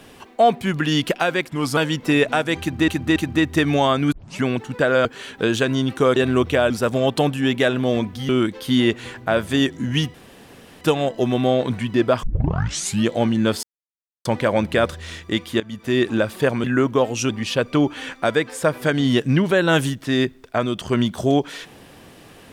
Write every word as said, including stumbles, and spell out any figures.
en public, avec nos invités, avec des, des, des témoins. Nous étions tout à l'heure euh, Janine Koch, locale. Nous avons entendu également Guy qui avait huit ans au moment du débarquement en mille neuf cent quarante-quatre et qui habitait la ferme Le Gorgeux du Château avec sa famille. Nouvelle invitée à notre micro.